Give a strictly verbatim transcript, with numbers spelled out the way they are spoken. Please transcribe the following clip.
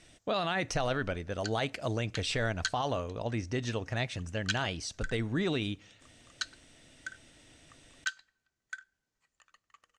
Well, and I tell everybody that a like, a link, a share, and a follow, all these digital connections, they're nice, but they really